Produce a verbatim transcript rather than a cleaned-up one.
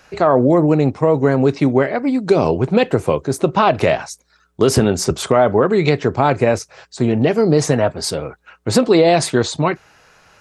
Take our award-winning program with you wherever you go with MetroFocus, the podcast. Listen and subscribe wherever you get your podcasts so you never miss an episode. Or simply ask your smart